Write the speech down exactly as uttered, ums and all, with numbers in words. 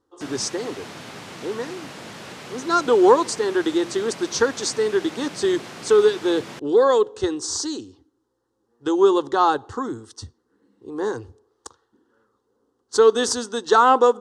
to this standard. Amen? It's not the world's standard to get to. It's the church's standard to get to so that the world can see the will of God proved. Amen. So this is the job of